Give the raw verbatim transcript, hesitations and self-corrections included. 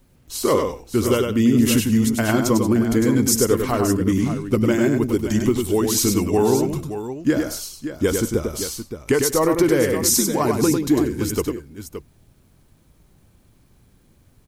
So, does that mean you should use ads on LinkedIn instead of hiring me, the man with the deepest voice in the world? Yes. Yes, it does. Get started today and see why LinkedIn is the...